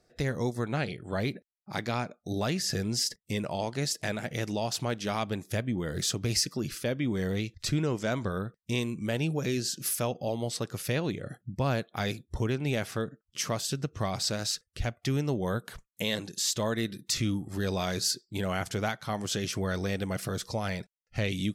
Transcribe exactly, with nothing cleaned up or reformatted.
there overnight, right? I got licensed in August and I had lost my job in February. So basically February to November in many ways felt almost like a failure. But I put in the effort, trusted the process, kept doing the work, and started to realize, you know, after that conversation where I landed my first client, hey, you